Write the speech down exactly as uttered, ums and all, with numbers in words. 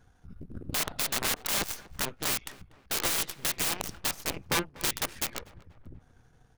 Repeat. The page begins a simple data figure.